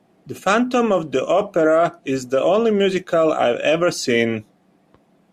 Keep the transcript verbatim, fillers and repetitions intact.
The Phantom of the Opera is the only musical I've ever seen.